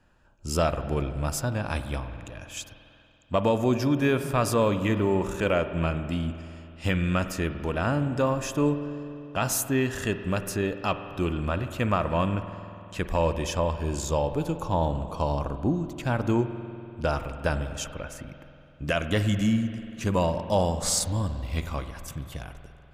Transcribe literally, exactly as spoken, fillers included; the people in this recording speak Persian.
ضرب المثل ایام گشت و با وجود فضایل و خردمندی همت بلند داشت و قصد خدمت عبدالملک مروان که پادشاه ضابط و کامکار بود کرد و در دمشق رسید. درگهی دید که با آسمان حکایت می کرد.